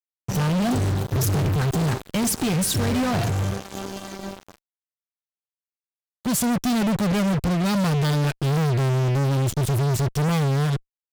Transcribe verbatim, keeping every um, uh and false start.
Vaya, descargate la S B S Radio App. Questa mattina dunque abbiamo il programma dalla scorsa fine settimana